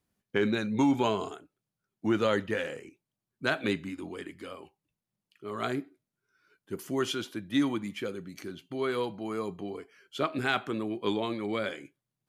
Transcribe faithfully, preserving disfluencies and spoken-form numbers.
and then move on with our day. That may be the way to go, all right? To force us to deal with each other because, boy, oh, boy, oh, boy, something happened along the way.